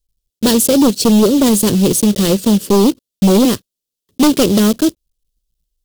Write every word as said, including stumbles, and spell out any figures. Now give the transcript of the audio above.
Bạn sẽ được chiêm ngưỡng đa dạng hệ sinh thái phong phú, mới lạ. Bên cạnh đó, các